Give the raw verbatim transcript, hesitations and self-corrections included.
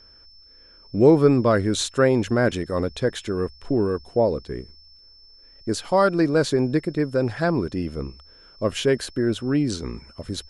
woven by his strange magic on a texture of poorer quality, is hardly less indicative than Hamlet even, of Shakespeare's reason, of his